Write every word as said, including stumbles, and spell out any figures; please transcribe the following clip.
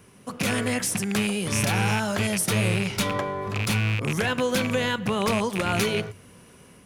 The guy next to me is out as day, rambled and rambled while he